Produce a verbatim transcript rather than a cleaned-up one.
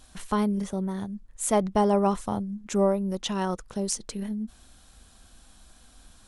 "A fine little man," said Bellerophon, drawing the child closer to him.